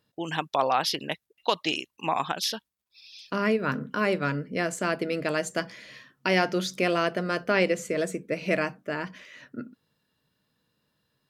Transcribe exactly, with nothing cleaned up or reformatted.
kun hän palaa sinne kotimaahansa. Aivan, aivan. Ja saati minkälaista ajatuskelaa tämä taide siellä sitten herättää.